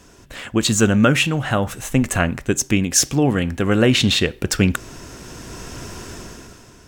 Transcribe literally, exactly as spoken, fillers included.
which is an emotional health think tank that's been exploring the relationship between